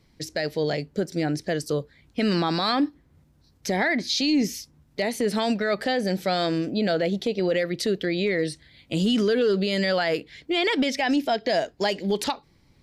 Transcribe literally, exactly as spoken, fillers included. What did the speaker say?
respectful, like puts me on this pedestal. Him and my mom, to her, she's that's his homegirl cousin from, you know, that he kick it with every two, three years. And he literally be in there like, man, that bitch got me fucked up. Like, we'll talk